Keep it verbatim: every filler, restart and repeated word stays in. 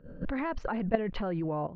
Perhaps I had better tell you all